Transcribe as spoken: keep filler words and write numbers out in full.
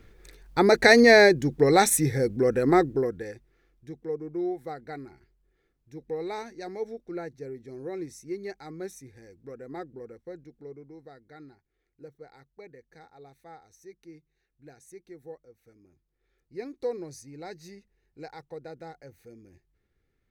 Ame kae nye dukplɔla si he gblɔɖemagblɔɖe dukplɔɖoɖo va Ghana? Dukplɔla Yamevukula Jerry John Rawlings ye nye ame si he gblɔɖemagblɔɖe ƒe dukplɔɖoɖo va Ghana le ƒe akpe ɖeka alafa asieke blaasieke vɔ eve me. Ye ŋutɔ nɔ zi la dzi le akɔdada eve me.